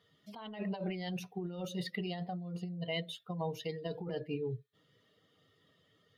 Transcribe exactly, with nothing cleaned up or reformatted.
L'ànec de brillants colors és criat a molts indrets com a ocell decoratiu.